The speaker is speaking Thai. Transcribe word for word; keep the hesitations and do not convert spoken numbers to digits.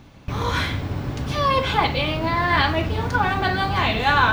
แค่ไอแพดเองอะทำไมพี่ต้องทำให้มันเป็นเรื่องใหญ่ด้วยอะ